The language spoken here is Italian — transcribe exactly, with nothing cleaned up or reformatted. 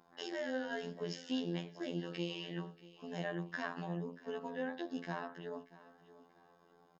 In quel film è quello che lo, com'era Loccamo, quello con Leonardo DiCaprio.